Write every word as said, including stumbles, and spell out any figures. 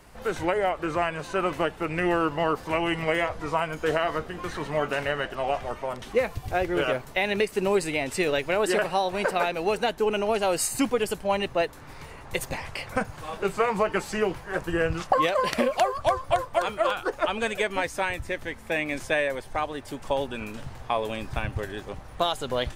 This layout design, instead of like the newer, more flowing layout design that they have, I think this was more dynamic and a lot more fun. Yeah, I agree yeah. with you. And it makes the noise again too. Like when I was yeah. here for Halloween time, it was not doing the noise. I was super disappointed, but it's back. It sounds like a seal at the end. Yep. I'm, uh, I'm going to give my scientific thing and say it was probably too cold in Halloween time, Puerto Rico. Possibly.